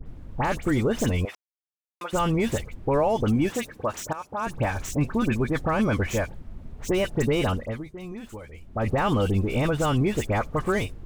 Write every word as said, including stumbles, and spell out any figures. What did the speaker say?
Ad-free listening is Amazon Music, for all the music plus top podcasts included with your Prime membership. Stay up to date on everything newsworthy by downloading the Amazon Music app for free.